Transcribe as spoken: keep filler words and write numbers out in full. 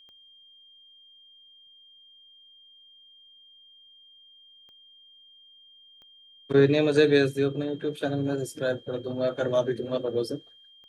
कोई नहीं, मुझे भेज दियो अपने यूट्यूब चैनल में, सब्सक्राइब कर दूंगा, करवा भी दूंगा लोगों से।